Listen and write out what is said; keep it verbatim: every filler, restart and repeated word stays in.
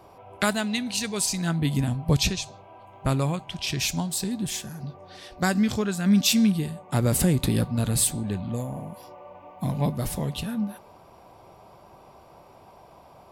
قدم نمیکشه با سینم بگیرم، با چشم. بلاها تو چشمام سید الشأن. بعد میخوره زمین، چی میگه؟ ابفیت یا ابن رسول الله. آقا وفا کردن.